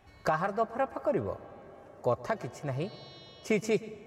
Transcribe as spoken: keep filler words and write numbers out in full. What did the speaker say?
କାହାର ଦଫା ରଫା କରିବ? କଥା କିଛି ନାହିଁ। ଛି ଛି।